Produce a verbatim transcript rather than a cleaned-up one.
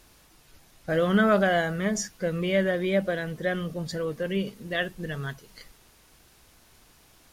Però una vegada més canvia de via per entrar en un conservatori d'art dramàtic.